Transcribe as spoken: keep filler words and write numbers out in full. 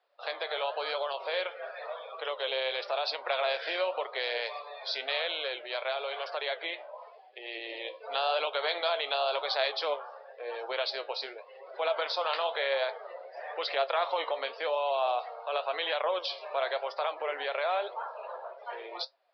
Gente que lo ha podido conocer, creo que le, le estará siempre agradecido porque sin él el Villarreal hoy no estaría aquí y nada de lo que venga ni nada de lo que se ha hecho eh, hubiera sido posible. Fue la persona, ¿no?, que, pues, que atrajo y convenció a, a la familia Roig para que apostaran por el Villarreal. Y